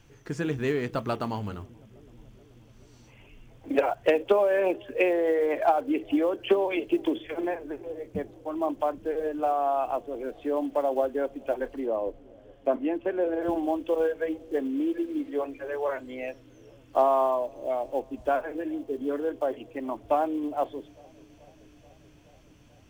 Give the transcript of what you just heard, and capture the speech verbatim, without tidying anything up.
¿Qué se les debe esta plata más o menos? Ya, esto es eh, a dieciocho instituciones de, que forman parte de la Asociación Paraguaya de Hospitales Privados. También se le debe un monto de veinte mil millones de guaraníes a, a hospitales del interior del país que no están asociados.